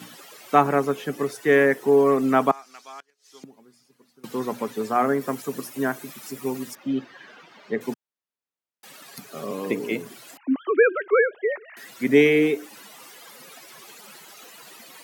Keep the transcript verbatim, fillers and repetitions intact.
ta hra začne prostě jako nabá, nabádět k tomu, aby se prostě do toho zaplatil. Zároveň tam jsou prostě nějaký psychologický jako uh, kdy